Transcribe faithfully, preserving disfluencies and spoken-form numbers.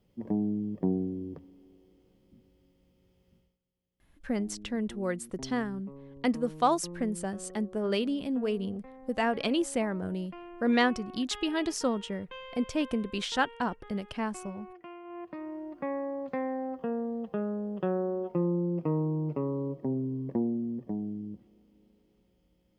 Prince turned towards the town, and the false princess and the lady-in-waiting, without any ceremony, were mounted each behind a soldier and taken to be shut up in a castle.